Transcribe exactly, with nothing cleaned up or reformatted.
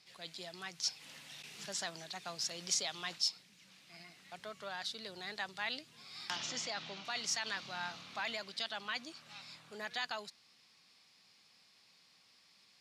kwa juu ya maji. Sasa unataka usaidizi ya maji. Eh, watoto wa shule unaenda mbali. Sisi yako mbali sana kwa pahali ya kuchota maji. Unataka